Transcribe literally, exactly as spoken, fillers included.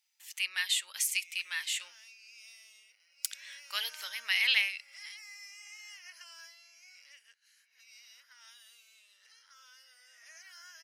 כתבתי משהו, עשיתי משהו. כל הדברים האלה